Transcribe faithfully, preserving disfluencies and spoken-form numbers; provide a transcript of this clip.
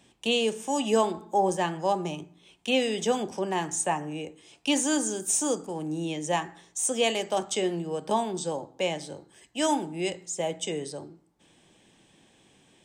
给服用偶然我们给予穷苦难生育给日日吃过泥人世界里到正月同肉白肉永远在绝种